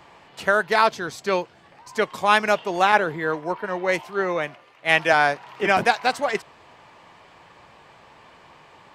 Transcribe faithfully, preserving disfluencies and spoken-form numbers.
Tara Goucher still still climbing up the ladder here, working her way through, and and uh, you know that that's why it's